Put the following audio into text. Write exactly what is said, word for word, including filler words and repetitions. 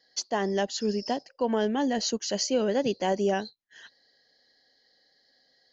Tant l'absurditat com el mal de successió hereditària